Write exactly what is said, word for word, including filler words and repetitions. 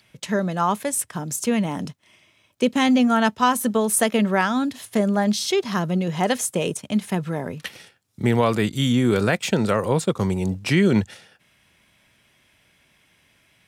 Her term in office comes to an end. Depending on a possible second round, Finland should have a new head of state in February. Meanwhile, the E U elections are also coming in June.